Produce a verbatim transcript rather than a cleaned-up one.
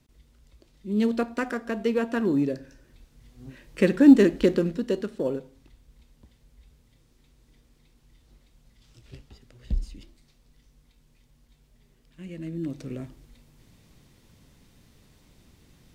Ne utattaka kad arrivata lui. Quelqu'un qui est un peu tête folle. Ok, je sais pas où je suis. Ah, il y en a une autre là.